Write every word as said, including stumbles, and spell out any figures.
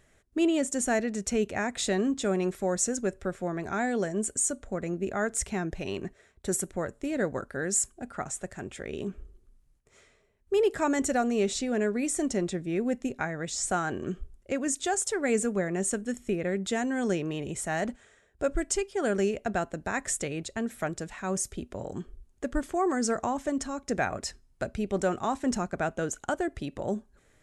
Meany has decided to take action, joining forces with Performing Ireland's Supporting the Arts campaign to support theatre workers across the country. Meany commented on the issue in a recent interview with the Irish Sun. It was just to raise awareness of the theatre generally, Meany said, but particularly about the backstage and front-of-house people. The performers are often talked about, but people don't often talk about those other people